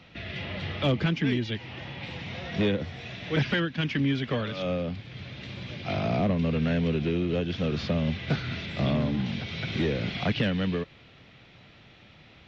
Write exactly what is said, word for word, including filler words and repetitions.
Oh, country hey. music. Yeah. What's your favorite country music artist? Uh, I don't know the name of the dude. I just know the song. um, yeah, I can't remember.